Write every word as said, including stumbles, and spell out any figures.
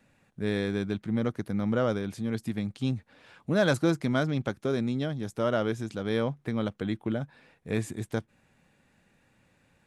de- de- del primero que te nombraba, del señor Stephen King. Una de las cosas que más me impactó de niño, y hasta ahora a veces la veo, tengo la película, es esta